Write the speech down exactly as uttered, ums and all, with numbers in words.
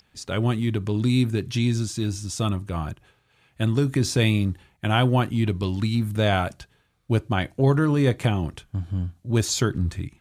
I want you to believe that Jesus is the Son of God. And Luke is saying, and I want you to believe that with my orderly account, mm-hmm. with certainty.